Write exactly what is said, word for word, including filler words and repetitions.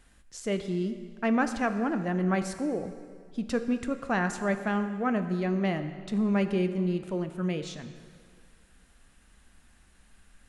said he. "I must have one of them in my school." He took me to a class where I found one of the young men, to whom I gave the needful information.